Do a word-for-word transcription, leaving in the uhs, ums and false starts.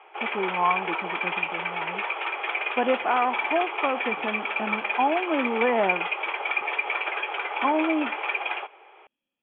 particularly long because it doesn't bring life. But if our whole focus and, and we only live, only